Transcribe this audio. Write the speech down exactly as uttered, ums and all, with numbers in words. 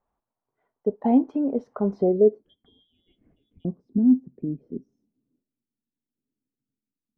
The painting is considered one of Van Gogh's masterpieces.